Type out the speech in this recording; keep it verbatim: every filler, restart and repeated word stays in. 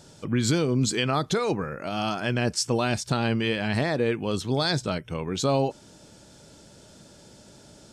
resumes in October, uh, and that's the last time I had it was last October. So